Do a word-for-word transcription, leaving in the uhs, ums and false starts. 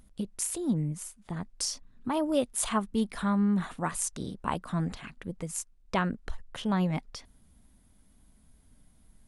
It seems that my wits have become rusty by contact with this damp climate.